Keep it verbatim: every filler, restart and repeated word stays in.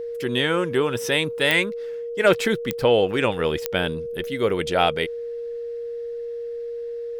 afternoon doing the same thing. You know, truth be told, we don't really spend, if you go to a job eight